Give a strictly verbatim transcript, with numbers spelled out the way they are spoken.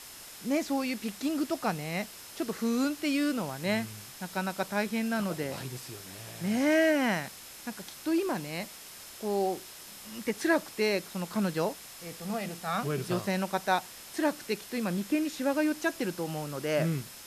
ね、そういうピッキングとかね、ちょっと不運っていうのはね、うん、なかなか大変なので、怖いですよね。ねえ、なんかきっと今ね、こうって辛くて、その彼女、えーとノエルさん、女性の方辛くてきっと今眉間にシワが寄っちゃってると思うので、うん